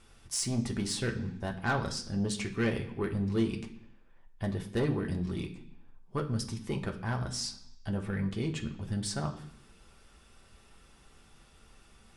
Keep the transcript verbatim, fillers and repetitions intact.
It seemed to be certain that Alice and Mister Gray were in league, and if they were in league, what must he think of Alice and of her engagement with himself?